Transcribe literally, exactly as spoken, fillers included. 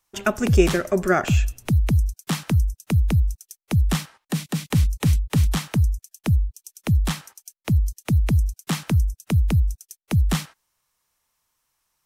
applicator o brush.